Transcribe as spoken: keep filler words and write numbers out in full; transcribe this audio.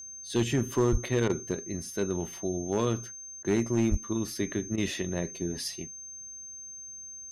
Searching for a character instead of a full word greatly improves recognition accuracy.